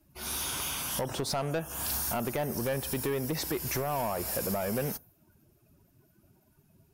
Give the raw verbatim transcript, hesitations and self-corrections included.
up till sander, and again we're going to be doing this bit dry at the moment.